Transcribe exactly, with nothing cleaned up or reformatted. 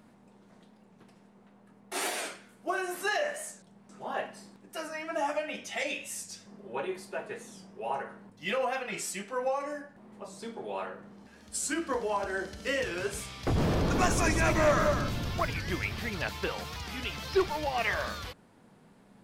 What is this? What? It doesn't even have any taste. What do you expect? It's water. You don't have any super water? What's super water? Super water is the best thing ever! What are you doing? Drinking that film? You need super water!